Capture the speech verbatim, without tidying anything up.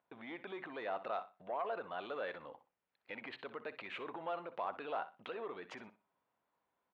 വീട്ടിലേക്കുള്ള യാത്ര വളരെ നല്ലതായിരുന്നു. എനിക്കിഷ്ടപ്പെട്ട കിഷോർ കുമാറിന്റെ പാട്ടുകളാ ഡ്രൈവർ വെച്ചിരുന്നു.